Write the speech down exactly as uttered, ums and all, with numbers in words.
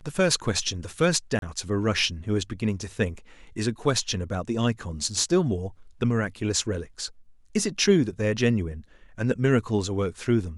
The first question, the first doubt of a Russian who is beginning to think, is a question about the icons and still more, the miraculous relics. Is it true that they are genuine and that miracles are worked through them?